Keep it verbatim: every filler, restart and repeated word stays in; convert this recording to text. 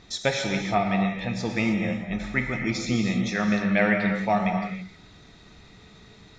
especially common in Pennsylvania and frequently seen in German-American farming.